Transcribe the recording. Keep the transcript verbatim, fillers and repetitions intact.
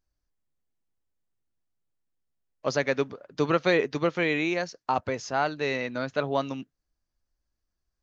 O sea que tú, tú, prefer- tú preferirías, a pesar de no estar jugando, un-